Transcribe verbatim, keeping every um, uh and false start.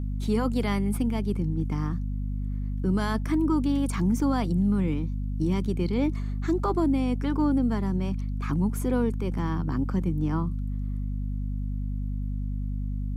기억이란 생각이 듭니다. 음악 한 곡이 장소와 인물, 이야기들을 한꺼번에 끌고 오는 바람에 당혹스러울 때가 많거든요.